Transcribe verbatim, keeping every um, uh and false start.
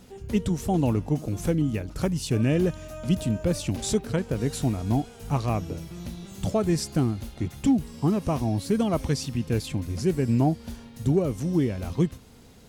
Étouffant dans le cocon familial traditionnel, vit une passion secrète avec son amant arabe. Trois destins que tout, en apparence et dans la précipitation des événements, doit vouer à la rupture.